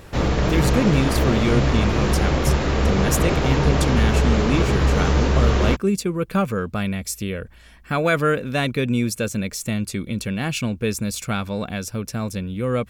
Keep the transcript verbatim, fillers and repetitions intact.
There's good news for European hotels. Domestic and international leisure travel are likely to recover by next year. However, that good news doesn't extend to international business travel, as hotels in Europe